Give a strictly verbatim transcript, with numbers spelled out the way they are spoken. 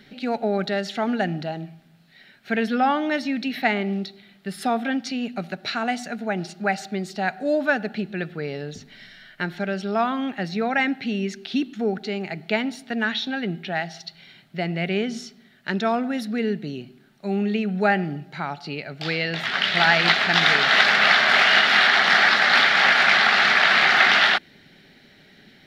your orders from London, for as long as you defend the sovereignty of the Palace of Westminster over the people of Wales, and for as long as your M Ps keep voting against the national interest, then there is, and always will be, only one party of Wales, Plaid Cymru.